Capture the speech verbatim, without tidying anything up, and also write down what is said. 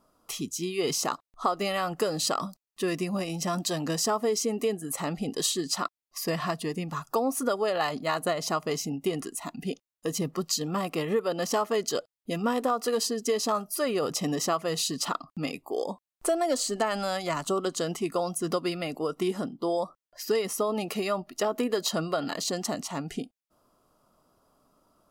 体积越小，耗电量更少，就一定会影响整个消费性电子产品的市场，所以他决定把公司的未来压在消费性电子产品，而且不只卖给日本的消费者，也卖到这个世界上最有钱的消费市场美国。在那个时代呢，亚洲的整体工资都比美国低很多，所以 Sony 可以用比较低的成本来生产产品。